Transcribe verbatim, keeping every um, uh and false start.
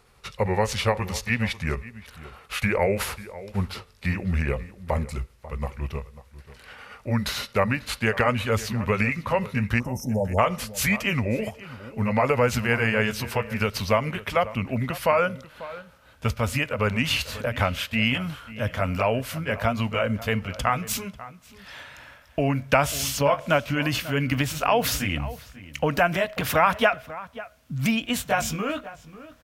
Aber was ich habe, das gebe ich dir. Steh auf und geh umher, wandle, nach Luther. Und damit der gar nicht erst zum Überlegen kommt, nimmt Petrus ihn an die Hand, zieht ihn hoch und normalerweise wäre er ja jetzt sofort wieder zusammengeklappt und umgefallen. Das passiert aber nicht. Er kann stehen, er kann laufen, er kann sogar im Tempel tanzen. Und das sorgt natürlich für ein gewisses Aufsehen. Und dann wird gefragt, ja, wie ist das möglich?